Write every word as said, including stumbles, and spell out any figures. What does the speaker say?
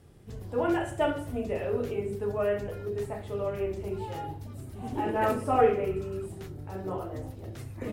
The one that stumps me though is the one with the sexual orientation. And I'm sorry ladies, I'm not a lesbian.